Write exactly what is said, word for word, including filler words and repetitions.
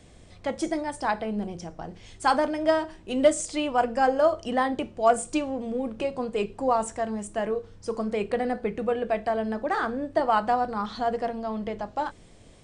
ఖచ్చితంగా స్టార్ట్ అయిందనే చెప్పాలి. సాధారణంగా ఇండస్ట్రీ వర్గాల్లో ఇలాంటి పాజిటివ్ మూడ్కే కొంత ఎక్కువ ఆస్కారం ఇస్తారు. సో కొంత ఎక్కడైనా పెట్టుబడులు పెట్టాలన్నా కూడా అంత వాతావరణం ఆహ్లాదకరంగా ఉంటే తప్ప